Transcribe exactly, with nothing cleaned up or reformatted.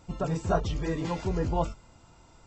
messaggi veri, non come i vostri